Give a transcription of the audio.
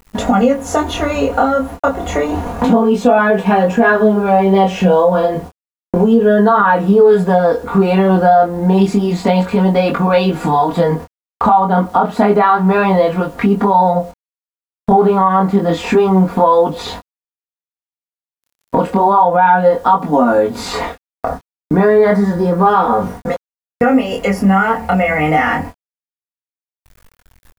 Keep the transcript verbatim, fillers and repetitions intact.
twentieth century of puppetry? Tony Sarge had a traveling marionette show, and believe it or not, he was the creator of the Macy's Thanksgiving Day Parade floats and called them upside down marionettes with people holding on to the string floats, floats below rather than upwards. Marionette is the above. Gummy is not a marionette.